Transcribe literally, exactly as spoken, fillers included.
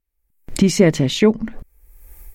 Dissertation.